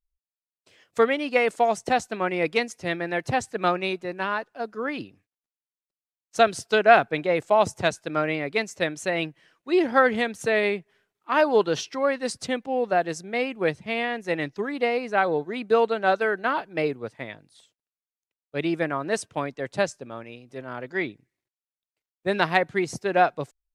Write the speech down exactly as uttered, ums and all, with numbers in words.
For many gave false testimony against him, and their testimony did not agree. Some stood up and gave false testimony against him, saying, "We heard him say, 'I will destroy this temple that is made with hands, and in three days I will rebuild another not made with hands.' But even on this point their testimony did not agree. Then the high priest stood up before